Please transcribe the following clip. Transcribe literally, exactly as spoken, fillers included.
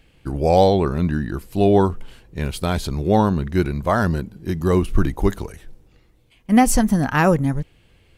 your wall or under your floor, and it's nice and warm and good environment, it grows pretty quickly. And that's something that I would never